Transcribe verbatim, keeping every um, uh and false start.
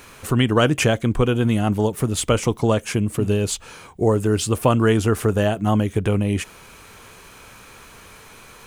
for me to write a check and put it in the envelope for the special collection for this, or there's the fundraiser for that, and I'll make a donation.